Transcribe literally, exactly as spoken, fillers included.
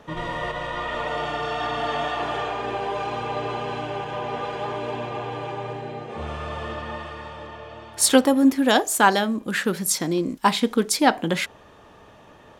শ্রোতা বন্ধুরা, সালাম ও শুভেচ্ছা নিন। আশা করছি আপনারা